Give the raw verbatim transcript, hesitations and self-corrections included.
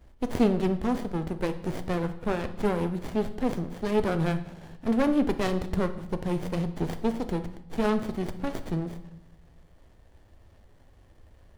It seemed impossible to break the spell of quiet joy which his presence laid on her, and when he began to talk of the place they had just visited, she answered his questions.